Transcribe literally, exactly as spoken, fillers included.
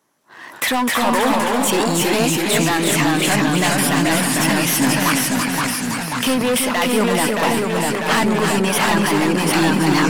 트렁크로 제이 회 중앙장편 문학상을 수상했습니다. 케이비에스 라디오 문학관, 한국인이 사랑하는 우리 문학.